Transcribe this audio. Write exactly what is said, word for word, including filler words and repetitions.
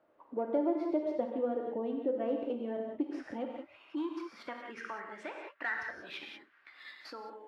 Whatever steps that you are going to write in your quick script, each step is called as a transformation. So